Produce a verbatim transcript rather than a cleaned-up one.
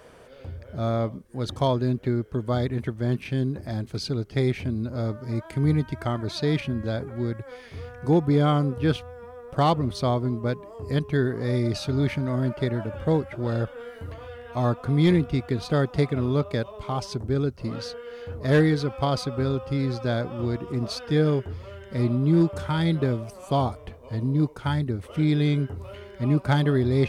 uh, was called in to provide intervention and facilitation of a community conversation that would go beyond just problem solving, but enter a solution-oriented approach where our community can start taking a look at possibilities, areas of possibilities that would instill a new kind of thought, a new kind of feeling, a new kind of relationship